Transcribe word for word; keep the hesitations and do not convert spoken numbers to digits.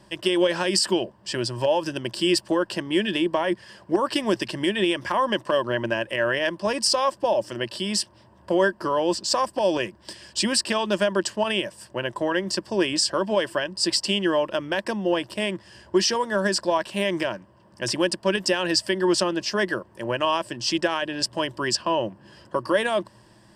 At Gateway High School, she was involved in the McKeesport community by working with the community empowerment program in that area and played softball for the McKeesport Girls Softball League. She was killed November twentieth when, according to police, her boyfriend, sixteen-year-old Emeka Moy King, was showing her his Glock handgun. As he went to put it down, his finger was on the trigger. It went off and she died in his Point Breeze home. Her great uncle